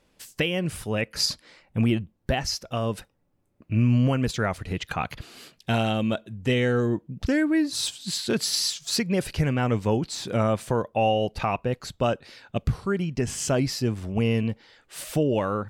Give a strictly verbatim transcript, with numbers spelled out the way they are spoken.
fan flicks, and we had best of one Mister Alfred Hitchcock. Um, there, there was a significant amount of votes uh, for all topics, but a pretty decisive win for